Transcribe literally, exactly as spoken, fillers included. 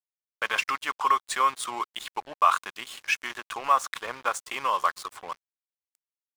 Bei der Studioproduktion zu »Ich beobachte dich« spielte Thomas Klemm das Tenorsaxophon.